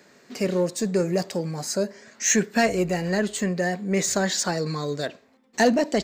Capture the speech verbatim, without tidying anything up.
terrorçu dövlət olması şübhə edənlər üçün də mesaj sayılmalıdır. Əlbəttə